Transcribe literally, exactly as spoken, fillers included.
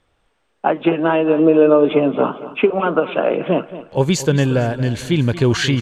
a gennaio del millenovecentocinquantasei. Sì. Ho visto nel, nel film che è uscito